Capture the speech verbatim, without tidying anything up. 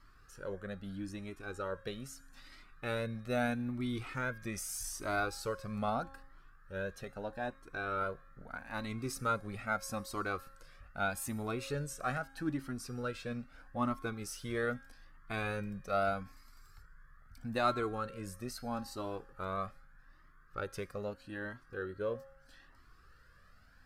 So we're going to be using it as our base. And then we have this uh, sort of mug. Uh, take a look at, uh, and in this mug we have some sort of uh, simulations. I have two different simulations. One of them is here, and uh, the other one is this one. So uh, if I take a look here, there we go.